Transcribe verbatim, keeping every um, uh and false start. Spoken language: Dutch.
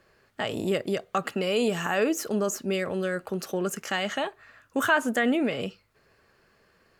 nou, je, je acne, je huid, om dat meer onder controle te krijgen. Hoe gaat het daar nu mee?